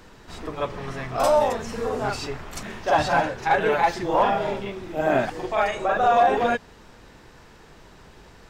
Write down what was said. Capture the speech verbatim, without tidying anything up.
시동갑 동생. 어, 역시. 자, 자, 잘 들어가시고. 네. 굿바이. 만나요.